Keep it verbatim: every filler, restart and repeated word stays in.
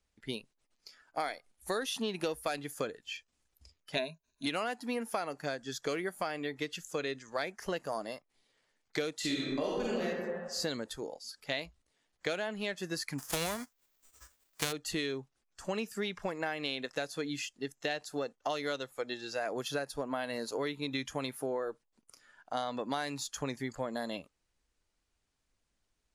peeing. Alright, first you need to go find your footage. Okay? You don't have to be in Final Cut. Just go to your Finder, get your footage, right-click on it. Go to Open with Cinema Tools. Okay? Go down here to this Conform. Go to twenty-three point nine eight if that's what you sh if that's what all your other footage is at, which that's what mine is, or you can do twenty-four, um, but mine's twenty-three point nine eight.